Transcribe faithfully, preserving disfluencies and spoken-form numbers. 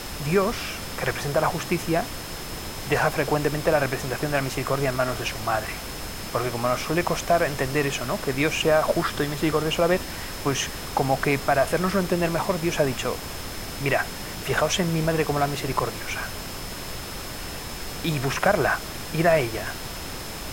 Dios, que representa la justicia, deja frecuentemente la representación de la misericordia en manos de su madre. Porque como nos suele costar entender eso, ¿no? Que Dios sea justo y misericordioso a la vez, pues como que para hacernoslo entender mejor, Dios ha dicho, mira, fijaos en mi madre como la misericordiosa. Y buscarla, ir a ella.